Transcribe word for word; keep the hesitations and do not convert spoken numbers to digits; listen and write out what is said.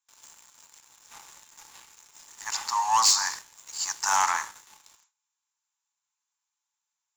виртуозы гитары.